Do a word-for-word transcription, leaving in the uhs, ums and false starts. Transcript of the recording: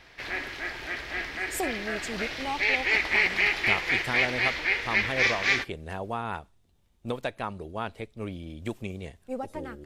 สิ่งมีชีวิตนอกโลกครับอีกครั้งแล้วนะครับทำให้เราได้เห็นนะว่า นวัตกรรมหรือว่าเทคโนโลยียุคนี้เนี่ยวิวัฒนา